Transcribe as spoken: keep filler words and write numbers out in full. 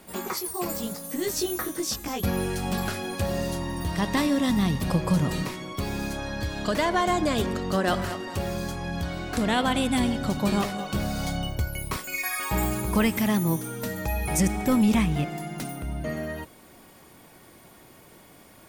福祉法人通信福祉会。偏らない心、こだわらない心、とらわれない心。これからもずっと未来へ。